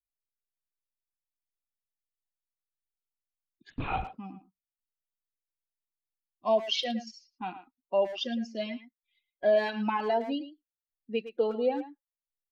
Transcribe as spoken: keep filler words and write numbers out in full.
हाँ, ऑप्शंस। हाँ, ऑप्शंस हैं, अ, मालावी, विक्टोरिया,